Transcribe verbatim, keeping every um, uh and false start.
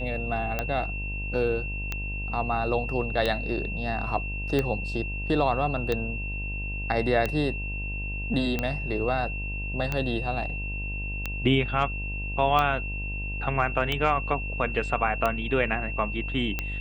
เงินมาแล้วก็เออเอามาลงทุนกับอย่างอื่นเนี่ยครับที่ผมคิดพี่รอนว่ามันเป็นไอเดียที่ดีไหมหรือว่าไม่ค่อยดีเท่าไหร่ดีครับ เพราะว่าทำงานตอนนี้ก็ก็ควรจะสบายตอนนี้ด้วยนะในความคิดพี่